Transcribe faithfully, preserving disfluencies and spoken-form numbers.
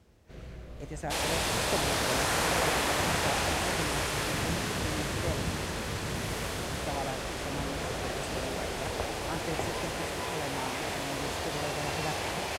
Et jos ajattelee uskomuutta, tavallaan samanlaista keskustelua, että anteeksi, että pystyt olemaan, niin just voi olla hyvä